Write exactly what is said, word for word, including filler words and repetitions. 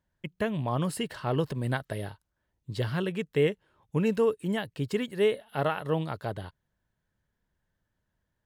ᱢᱤᱫᱴᱟᱝ ᱢᱟᱱᱚᱥᱤᱠ ᱦᱟᱞᱚᱛ ᱢᱮᱱᱟᱜ ᱛᱟᱭᱟ ᱡᱟᱦᱟᱸ ᱞᱟᱹᱜᱤᱫ ᱛᱮ ᱩᱱᱤ ᱫᱚ ᱤᱧᱟᱹᱜ ᱠᱤᱪᱨᱤᱡ ᱨᱮᱭ ᱟᱨᱟᱜ ᱨᱚᱝ ᱟᱠᱟᱫᱟ ᱾